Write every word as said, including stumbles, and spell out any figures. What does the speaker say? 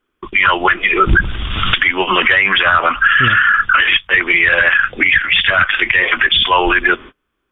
you know, when you we won the games out, and yeah. I just say we uh, we we started the game a bit slowly.